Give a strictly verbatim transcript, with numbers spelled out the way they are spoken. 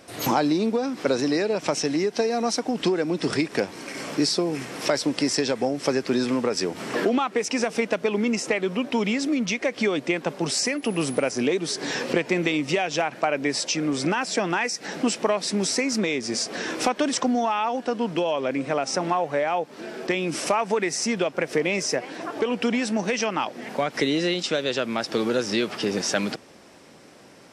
A língua brasileira facilita e a nossa cultura é muito rica. Isso faz com que seja bom fazer turismo no Brasil. Uma pesquisa feita pelo Ministério do Turismo indica que oitenta por cento dos brasileiros pretendem viajar para destinos nacionais nos próximos seis meses. Fatores como a alta do dólar em relação ao real têm favorecido a preferência pelo turismo regional. Com a crise a gente vai viajar mais pelo Brasil, porque isso é muito